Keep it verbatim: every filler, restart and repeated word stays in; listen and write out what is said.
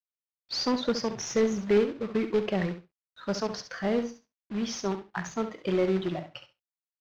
cent soixante-seize B rue Au Carré, soixante-treize, huit cents à Sainte-Hélène-du-Lac